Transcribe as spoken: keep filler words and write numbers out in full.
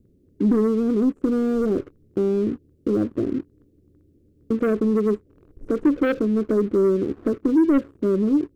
being to know it and love them. And so I think it is such a cool thing that they do, and it's like maybe they're filming